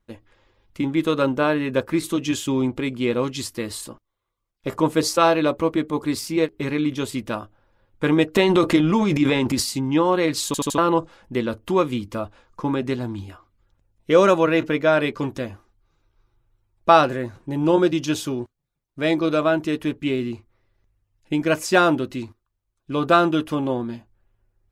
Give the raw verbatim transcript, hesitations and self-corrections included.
Ti invito ad andare da Cristo Gesù in preghiera oggi stesso e confessare la propria ipocrisia e religiosità, permettendo che Lui diventi il Signore e il sovrano della tua vita come della mia. E ora vorrei pregare con te. Padre, nel nome di Gesù, vengo davanti ai tuoi piedi, ringraziandoti, lodando il tuo nome,